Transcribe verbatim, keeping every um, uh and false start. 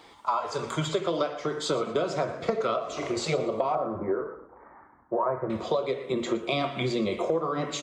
Uh, it's an acoustic electric, so it does have pickups. You can see on the bottom here where I can plug it into an amp using a quarter inch